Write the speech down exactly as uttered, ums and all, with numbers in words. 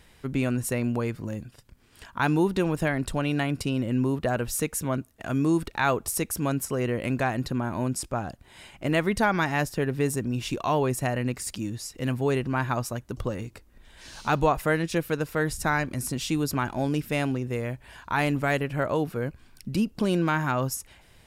would be on the same wavelength. I moved in with her in twenty nineteen and moved out of six month, uh, moved out six months later and got into my own spot. And every time I asked her to visit me, she always had an excuse and avoided my house like the plague. I bought furniture for the first time, and since she was my only family there, I invited her over, deep cleaned my house,